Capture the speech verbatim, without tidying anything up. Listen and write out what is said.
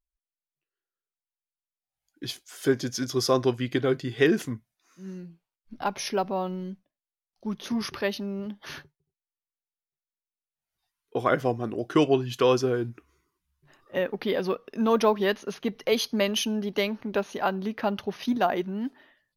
Ich fände jetzt interessanter, wie genau die helfen. Hm, abschlappern, gut zusprechen. Auch einfach mal nur körperlich da sein. Äh, okay, also no joke jetzt. Es gibt echt Menschen, die denken, dass sie an Lykanthropie leiden